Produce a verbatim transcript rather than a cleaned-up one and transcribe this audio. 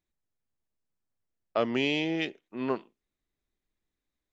A mí no,